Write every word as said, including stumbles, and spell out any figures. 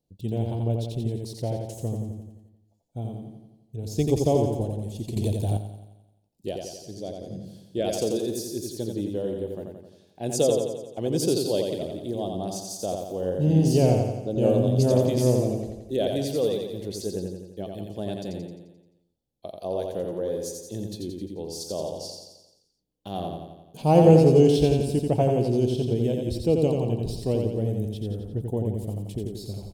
Do you know how much can you extract from um, you know, single cell recording if you can get that? Yes, exactly. Yeah, so it's it's going to be very different. And so, I mean, this is like, you know, the Elon Musk stuff where he's, mm, yeah, the Neuralink yeah, stuff. He's, Neuralink. Yeah, he's really interested in, you know, implanting uh, electrode arrays into people's skulls. Um, high resolution, super high resolution, but yet you still don't want to destroy the brain that you're recording from too. So